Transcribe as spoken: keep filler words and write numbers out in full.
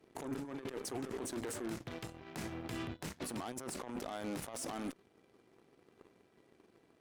konnte nur nicht zu hundert Prozent erfüllen. Zum Einsatz kommt ein Fass an